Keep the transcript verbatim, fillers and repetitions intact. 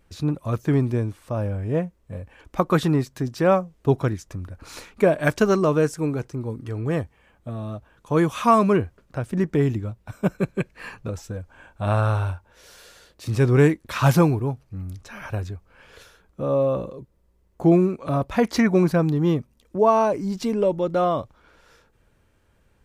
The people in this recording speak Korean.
시는 Earth, Wind and Fire의 예, 퍼커셔니스트자 보컬리스트입니다. 그러니까 After the Love Has Gone 같은 경우에 어, 거의 화음을 다 필립 베일리가 넣었어요. 아, 진짜 노래 가성으로 음, 잘하죠. 어, 공, 아, 팔칠공삼 님이 와, 이지 러버다.